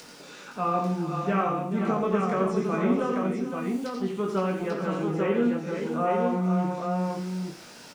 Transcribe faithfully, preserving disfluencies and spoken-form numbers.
Ähm, ja, wie kann man das Ganze verhindern? Ich würde sagen, ihr habt das Modell. Ähm,